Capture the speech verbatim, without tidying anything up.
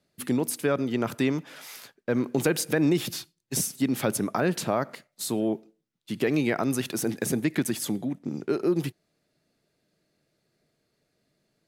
genutzt werden, je nachdem. Und selbst wenn nicht, ist jedenfalls im Alltag so die gängige Ansicht, es, es entwickelt sich zum Guten. Irgendwie